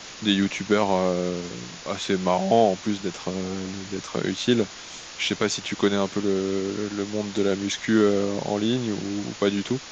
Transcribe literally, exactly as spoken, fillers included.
des youtubeurs euh, assez marrants en plus d'être euh, d'être utiles. Je sais pas si tu connais un peu le, le monde de la muscu euh, en ligne ou, ou pas du tout.